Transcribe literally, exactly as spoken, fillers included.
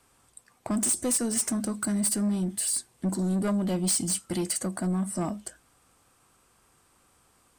Quantas pessoas estão tocando instrumentos, incluindo uma mulher vestida de preto tocando uma flauta.